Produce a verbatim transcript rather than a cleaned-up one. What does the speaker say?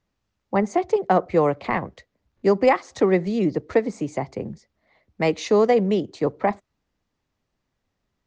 When setting up your account, you'll be asked to review the privacy settings. Make sure they meet your preferences.